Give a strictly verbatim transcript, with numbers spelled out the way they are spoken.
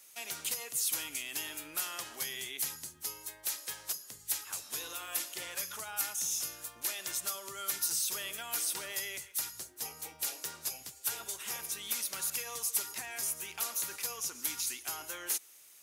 Any kids swinging in my way. How will I get across when there's no room to swing or sway? I will have to use my skills to pass the obstacles and reach the others.